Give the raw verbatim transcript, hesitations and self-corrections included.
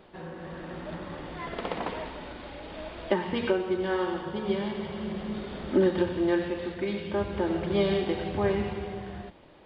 Así continuaron los días. Nuestro Señor Jesucristo también después